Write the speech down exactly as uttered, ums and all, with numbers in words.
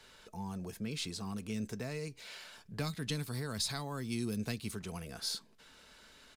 On with me, she's on again today. Doctor Jennifer Harris, how are you? And thank you for joining us.